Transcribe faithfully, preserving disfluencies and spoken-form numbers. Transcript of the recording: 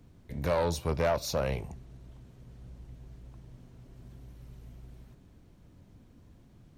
It goes without saying.